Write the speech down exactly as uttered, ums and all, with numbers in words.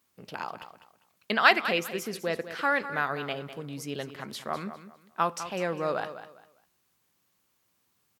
cloud. In either case, this is where the current Maori name for New Zealand comes from, Aotearoa.